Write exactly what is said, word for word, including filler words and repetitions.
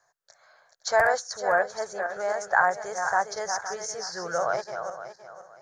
Cherest's work has influenced artists such as Chrissie Zullo and